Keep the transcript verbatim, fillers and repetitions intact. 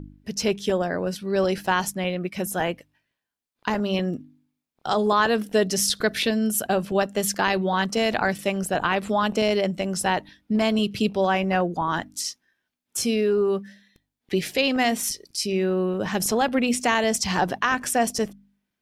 particular was really fascinating because, like, I mean, a lot of the descriptions of what this guy wanted are things that I've wanted and things that many people I know want. To be famous, to have celebrity status, to have access to